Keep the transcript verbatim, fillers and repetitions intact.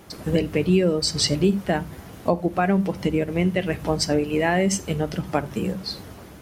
del período socialista ocuparon posteriormente responsabilidades en otros partidos.